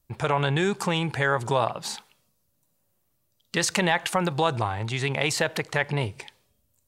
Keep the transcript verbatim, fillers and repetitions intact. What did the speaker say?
and put on a new clean pair of gloves. Disconnect from the blood lines using aseptic technique.